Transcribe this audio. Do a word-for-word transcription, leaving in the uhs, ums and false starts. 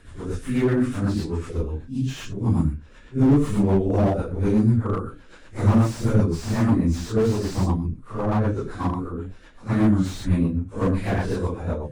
with a fear and frenzy would fill each woman who looked from the wall that waiting her, cast so the sounding, shrill song, cry of the conquered, clamorous pain from a captive of hell.